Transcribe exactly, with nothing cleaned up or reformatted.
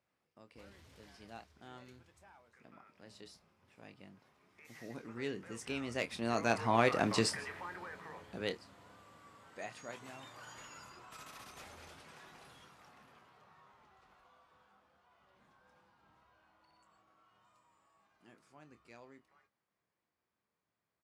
Okay, didn't see that. Um, never mind. Let's just try again. What, really, this game is actually not that hard. I'm just a bit bad right now. Alright, find the gallery.